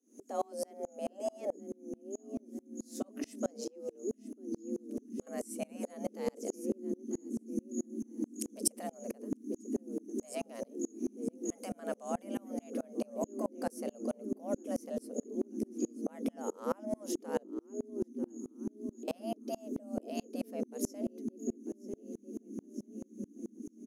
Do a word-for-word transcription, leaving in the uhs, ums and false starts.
Thousand million సూక్ష్మ జీవులు మన శరీరాన్ని తయారు చేస్తాయి. విచిత్రంగా ఉంది కదా, నిజంగానే. అంటే మన బాడీలో ఉండేటువంటి ఒక్కొక్క సెల్ కొన్ని కోట్ల సెల్స్ ఉన్నాయి. వాటిలో almost all eighty to eighty five percent